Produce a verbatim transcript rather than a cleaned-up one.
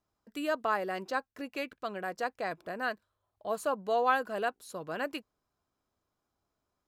भारतीय बायलांच्या क्रिकेट पंगडाच्या कॅप्टनान असो बोवाळ घालप सोबना तिका.